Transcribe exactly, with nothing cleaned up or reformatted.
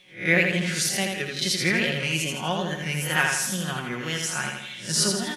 very introspective, just very amazing, all of the things that I've seen on your website. And so